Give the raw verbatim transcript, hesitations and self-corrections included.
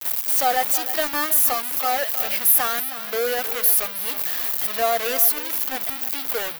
चलचित्रमा शङ्कर एहसान लोयको सङ्गीत र रेशमी प्रकृतिको